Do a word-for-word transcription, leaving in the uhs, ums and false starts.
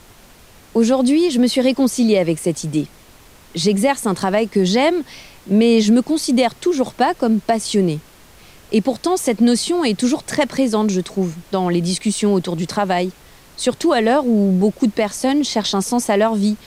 Aujourd'hui, je me suis réconciliée avec cette idée. J'exerce un travail que j'aime, mais je me considère toujours pas comme passionnée. Et pourtant, cette notion est toujours très présente, je trouve, dans les discussions autour du travail. Surtout à l'heure où beaucoup de personnes cherchent un sens à leur vie,